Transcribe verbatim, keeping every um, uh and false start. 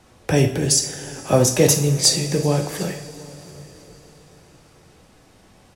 papers I was getting into the workflow.